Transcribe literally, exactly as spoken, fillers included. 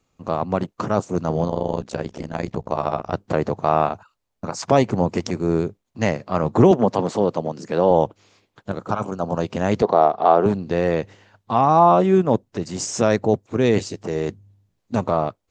なんかあんまりカラフルなものじゃいけないとかあったりとか、なんかスパイクも結局ね、あの、グローブも多分そうだと思うんですけど、なんかカラフルなものいけないとかあるんで、ああいうのって実際こうプレイしてて、なんか